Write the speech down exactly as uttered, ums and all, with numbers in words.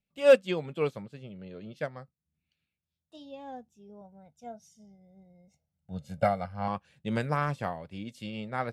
第二集我们做了什么事情？你们有印象吗？第二集我们就是不知道了哈。你们拉小提琴拉了